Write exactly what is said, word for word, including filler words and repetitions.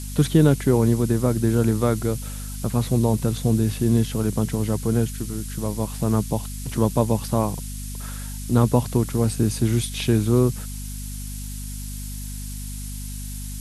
tout ce qui est nature au niveau des vagues, déjà les vagues, euh, la façon dont elles sont dessinées sur les peintures japonaises, tu, peux- tu vas voir ça n'importe, tu vas pas voir ça n'importe où, tu vois, c'est c'est juste chez eux.